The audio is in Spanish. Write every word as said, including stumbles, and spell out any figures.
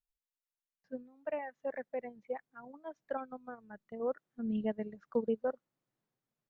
Su nombre hace referencia a una astrónoma amateur amiga del descubridor.